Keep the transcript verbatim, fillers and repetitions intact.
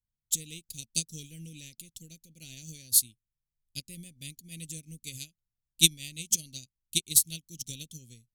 ਲਈ ਖਾਤਾ ਖੋਲ੍ਹਣ ਨੂੰ ਲੈ ਕੇ ਥੋੜ੍ਹਾ ਘਬਰਾਇਆ ਹੋਇਆ ਸੀ ਅਤੇ ਮੈਂ ਬੈਂਕ ਮੈਨੇਜਰ ਨੂੰ ਕਿਹਾ ਕਿ ਮੈਂ ਨਹੀਂ ਚਾਹੁੰਦਾ ਕਿ ਇਸ ਨਾਲ ਕੁਝ ਗਲਤ ਹੋਵੇ।